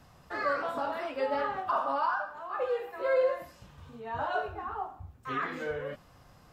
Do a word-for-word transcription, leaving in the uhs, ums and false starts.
Something and then, uh-huh. Are you serious? Yeah. Holy cow.